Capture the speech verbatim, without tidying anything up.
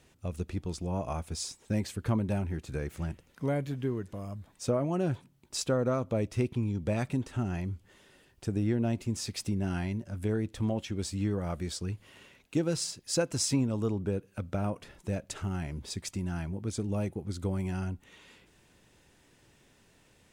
of the People's Law Office. Thanks for coming down here today, Flint. Glad to do it, Bob. So I want to start out by taking you back in time to the year nineteen sixty-nine, a very tumultuous year, obviously. Give us, set the scene a little bit about that time, sixty-nine. What was it like? What was going on?